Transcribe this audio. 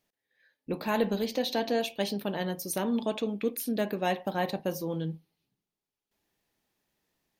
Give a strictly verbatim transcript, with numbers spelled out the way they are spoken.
Lokale Berichterstatter sprechen von einer Zusammenrottung dutzender gewaltbereiter Personen.